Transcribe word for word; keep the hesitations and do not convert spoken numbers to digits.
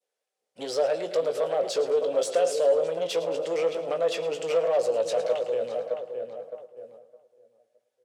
І взагалі-то не фанат цього виду мистецтва, але мені чомусь дуже, мене чомусь дуже вразила ця картина.